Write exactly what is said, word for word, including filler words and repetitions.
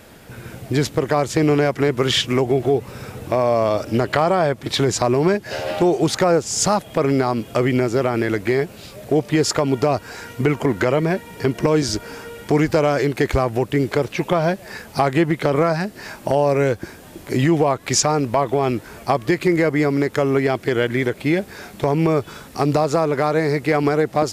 जिस प्रकार से इन्होंने अपने वरिष्ठ लोगों को नकारा है पिछले सालों में, तो उसका साफ परिणाम अभी नज़र आने लगे हैं। ओपीएस का मुद्दा बिल्कुल गर्म है, एम्प्लॉयज़ पूरी तरह इनके खिलाफ वोटिंग कर चुका है, आगे भी कर रहा है। और युवा, किसान, बागवान, आप देखेंगे अभी हमने कल यहाँ पे रैली रखी है, तो हम अंदाज़ा लगा रहे हैं कि हमारे पास